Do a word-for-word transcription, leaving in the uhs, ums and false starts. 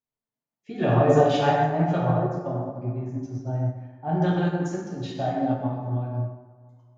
Viele Häuser scheinen einfache Holzbauten gewesen zu sein, andere sind in Stein erbaut worden.